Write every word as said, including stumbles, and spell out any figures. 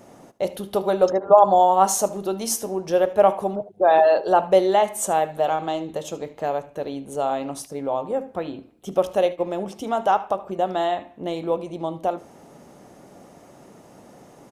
e tutto quello che l'uomo ha saputo distruggere, però comunque la bellezza è veramente ciò che caratterizza i nostri luoghi. E poi ti porterei come ultima tappa qui da me nei luoghi di Montalbano.